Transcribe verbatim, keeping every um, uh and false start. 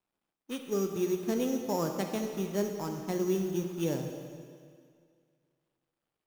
It will be returning for a second season on Halloween this year.